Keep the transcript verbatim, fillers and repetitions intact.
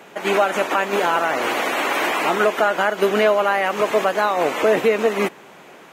दीवार से पानी आ रहा है, हम लोग का घर डूबने वाला है, हम लोग को बचाओ।